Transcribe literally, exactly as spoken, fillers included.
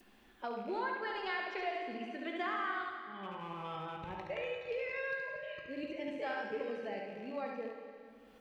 Award-winning actress, Lisa Vidal. Aww, thank you. We need to insert a pause there because you are just